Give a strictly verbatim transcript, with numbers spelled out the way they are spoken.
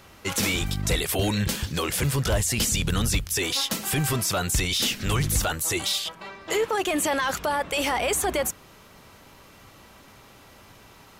Feldweg, Telefon null fünfunddreißig siebenundsiebzig fünfundzwanzig null zwanzig. Übrigens, Herr Nachbar, D H S hat jetzt